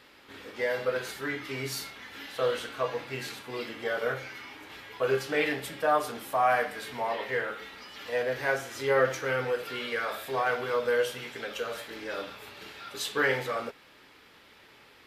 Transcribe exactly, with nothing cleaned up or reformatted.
Again, but it's three-piece, so there's a couple pieces glued together. But it's made in two thousand five, this model here, and it has the Z R trim with the uh, flywheel there, so you can adjust the, uh, the springs on the